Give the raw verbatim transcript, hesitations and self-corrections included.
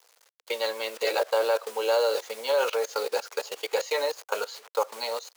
Finalmente, la tabla acumulada definió el resto de las clasificaciones a los torneos